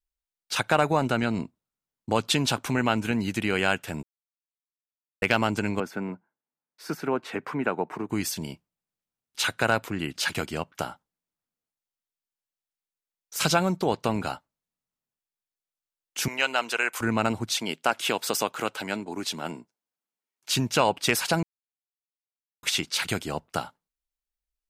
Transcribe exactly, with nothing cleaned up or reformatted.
작가라고 한다면 멋진 작품을 만드는 이들이어야 할 텐데 내가 만드는 것은 스스로 제품이라고 부르고 있으니 작가라 불릴 자격이 없다. 사장은 또 어떤가? 중년 남자를 부를 만한 호칭이 딱히 없어서 그렇다면 모르지만 진짜 업체 사장 역시 자격이 없다.